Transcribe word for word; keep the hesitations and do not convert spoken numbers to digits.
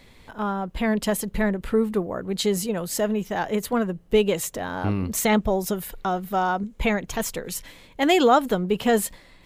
Uh, parent tested, parent approved award, which is, you know, seventy thousand. It's one of the biggest uh, mm. samples of, of uh, parent testers. And they love them because